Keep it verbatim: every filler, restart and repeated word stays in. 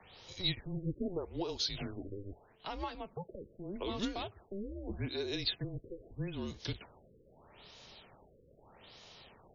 You, you think about what else he's doing? I'm writing my book. Oh, really? Any good